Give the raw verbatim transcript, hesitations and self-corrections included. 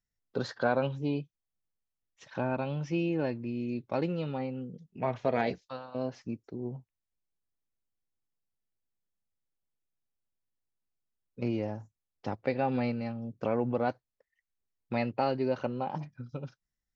Terus sekarang sih, sekarang sih lagi paling yang main Marvel Rivals gitu. Iya, capek kan main yang terlalu berat, mental juga kena.